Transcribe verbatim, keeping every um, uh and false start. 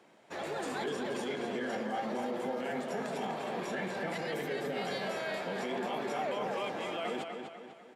This is David here on Rock one oh four point nine Sports Talk. Thanks for coming in a good time. Located on the top of